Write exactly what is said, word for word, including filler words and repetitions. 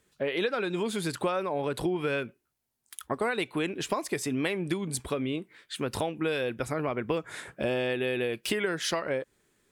Euh, et là, dans le nouveau Suicide Squad, on retrouve euh, encore Harley Quinn. Je pense que c'est le même dude du premier. Je me trompe, là, le personnage, je me rappelle pas. Euh, le, le Killer Shark... Euh,